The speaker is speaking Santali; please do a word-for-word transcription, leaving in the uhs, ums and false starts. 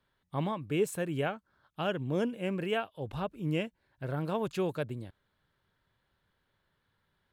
ᱟᱢᱟᱜ ᱵᱮᱥᱟᱹᱨᱤᱭᱟᱜ ᱟᱨ ᱢᱟᱹᱱ ᱮᱢ ᱨᱮᱭᱟᱜ ᱚᱵᱷᱟᱵ ᱤᱧᱮ ᱨᱟᱸᱜᱟᱣ ᱚᱪᱚ ᱟᱠᱟᱫᱤᱧᱟᱹ ᱾